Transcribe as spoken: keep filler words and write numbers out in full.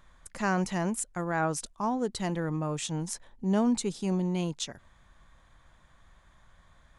Contents aroused all the tender emotions known to human nature.